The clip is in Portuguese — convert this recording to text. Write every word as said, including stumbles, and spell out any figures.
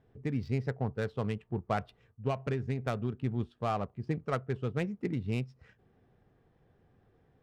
inteligência acontece somente por parte do apresentador que vos fala, porque sempre trago pessoas mais inteligentes,